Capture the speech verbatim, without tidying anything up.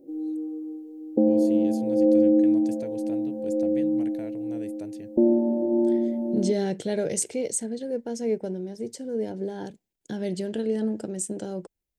O si es una situación que no te está gustando, pues también marcar una distancia. Ya, claro, es que, ¿sabes lo que pasa? Que cuando me has dicho lo de hablar, a ver, yo en realidad nunca me he sentado